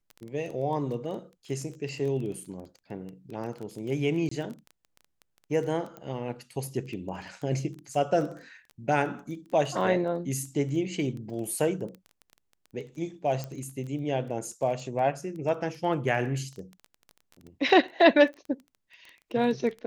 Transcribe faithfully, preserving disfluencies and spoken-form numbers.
Ve o anda da kesinlikle şey oluyorsun artık, hani lanet olsun, ya yemeyeceğim ya da "Aa, bir tost yapayım bari." Hani zaten ben ilk başta Aynen. istediğim şeyi bulsaydım ve ilk başta istediğim yerden siparişi verseydim zaten şu an gelmişti. Evet. Gerçekten.